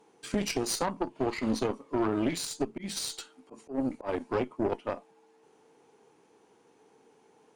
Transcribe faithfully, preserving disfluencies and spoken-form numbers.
It features sample portions of "Release the Beast" performed by Breakwater.